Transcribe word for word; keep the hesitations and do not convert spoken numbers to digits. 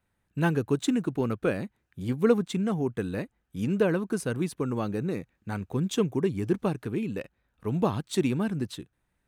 நாங்க கொச்சினுக்கு போனப்ப இவ்வளவு சின்ன ஹோட்டல்ல இந்த அளவுக்கு சர்வீஸ் பண்ணுவாங்கன்னு நான் கொஞ்சம் கூட எதிர்பார்க்கவே இல்ல, ரொம்ப ஆச்சரியமா இருந்துச்சு.